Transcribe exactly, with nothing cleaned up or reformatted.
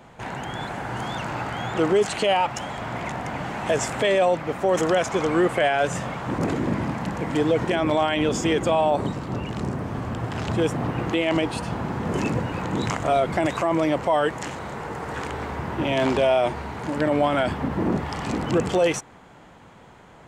The ridge cap has failed before the rest of the roof has. If you look down the line, you'll see it's all just damaged, uh, kind of crumbling apart, and uh, we're going to want to replace